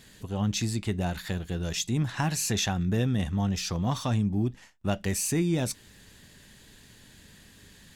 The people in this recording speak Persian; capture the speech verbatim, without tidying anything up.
آن چیزی که در خرقه داشتیم هر سه شنبه مهمان شما خواهیم بود و قصه ای از